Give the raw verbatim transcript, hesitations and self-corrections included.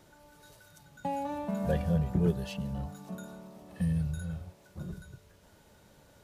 They hunted with us, you know, and uh,